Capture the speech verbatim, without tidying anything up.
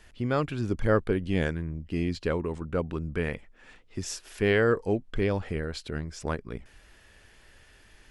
He mounted to the parapet again and gazed out over Dublin Bay, his fair oak-pale hair stirring slightly.